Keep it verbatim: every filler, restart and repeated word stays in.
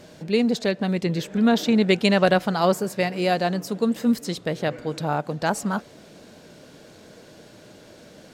Problem, das stellt man mit in die Spülmaschine. Wir gehen aber davon aus, es wären eher dann in Zukunft fünfzig Becher pro Tag. Und das macht